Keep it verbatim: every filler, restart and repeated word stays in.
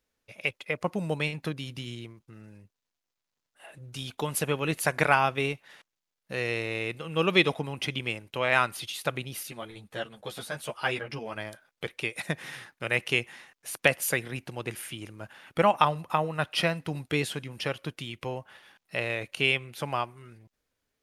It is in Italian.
È è proprio un momento di di mhmm, di consapevolezza grave, ehm, no non lo vedo come un cedimento, eh, anzi ci sta benissimo all'interno. In questo senso hai ragione, perché non è che spezza il ritmo del film, però ha un ha un accento, un peso di un certo tipo, ehm, che insomma, mhmm